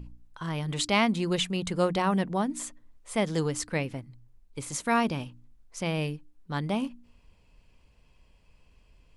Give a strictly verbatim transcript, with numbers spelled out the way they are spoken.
"I understand you wish me to go down at once," said Louis Craven. "This is Friday. Say Monday?"